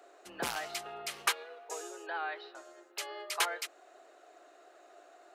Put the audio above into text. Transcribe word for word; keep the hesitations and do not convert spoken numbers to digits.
Nice, boy, you nice. Hard.